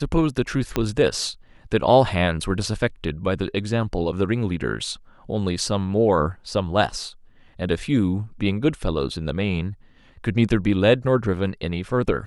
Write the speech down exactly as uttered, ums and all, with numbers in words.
Suppose the truth was this, that all hands were disaffected by the example of the ringleaders, only some more, some less, and a few, being good fellows in the main, could neither be led nor driven any further.